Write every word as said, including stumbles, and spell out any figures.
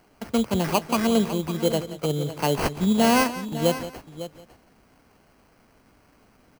Von der Hauptverhandlung, so wie wir das im Fall Spina jetzt